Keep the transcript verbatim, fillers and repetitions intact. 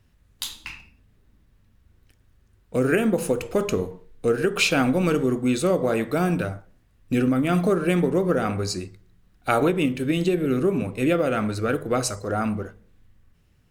Orurembo Fort Portal orurikushangwa omuri burigwiza bwa Uganda nirumanywa nk'orurembo rw'oburambuzi ahabw'ebintu bingi ebirurimu ebi abarambuzi barikubaasa kurambura.